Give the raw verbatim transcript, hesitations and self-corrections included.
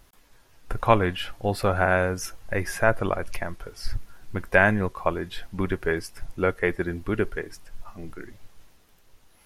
The college also has a satellite campus, McDaniel College Budapest, located in Budapest, Hungary.